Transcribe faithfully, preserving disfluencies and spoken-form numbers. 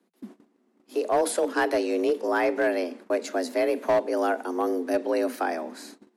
He also had a unique library which was very popular among bibliophiles.